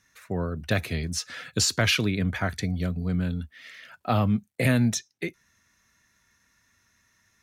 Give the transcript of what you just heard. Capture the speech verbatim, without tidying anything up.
for decades, especially impacting young women. Um, and it,